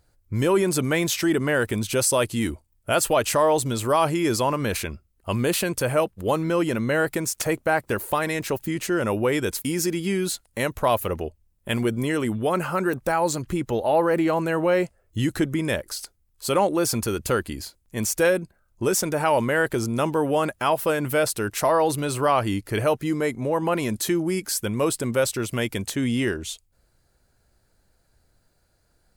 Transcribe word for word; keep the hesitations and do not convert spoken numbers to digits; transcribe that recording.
Millions of Main Street Americans just like you. That's why Charles Mizrahi is on a mission. A mission to help one million Americans take back their financial future in a way that's easy to use and profitable. And with nearly one hundred thousand people already on their way, you could be next. So don't listen to the turkeys. Instead, listen to how America's number one alpha investor, Charles Mizrahi, could help you make more money in two weeks than most investors make in two years.